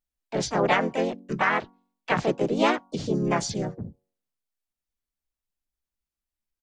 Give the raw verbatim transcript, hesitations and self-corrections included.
restaurante, bar, cafetería y gimnasio.